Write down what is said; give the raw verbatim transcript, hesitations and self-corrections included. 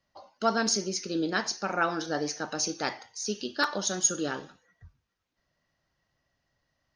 Poden ser discriminats per raons de discapacitat psíquica o sensorial.